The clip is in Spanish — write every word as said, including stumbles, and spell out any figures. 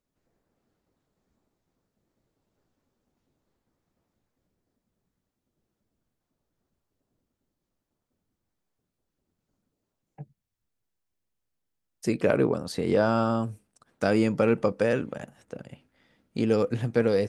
Sí, claro, y bueno, si ella está bien para el papel, bueno, está bien. Y lo, pero es